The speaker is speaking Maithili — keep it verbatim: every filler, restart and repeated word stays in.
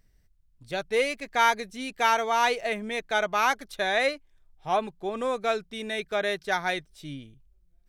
जतेक कागजी कारवाई एहिमे करबाक छै, हम कोनो गलती नहि करय चाहैत छी।